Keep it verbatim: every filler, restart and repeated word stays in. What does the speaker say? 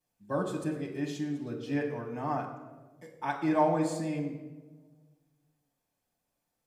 birth certificate issues, legit or not, I, it always seemed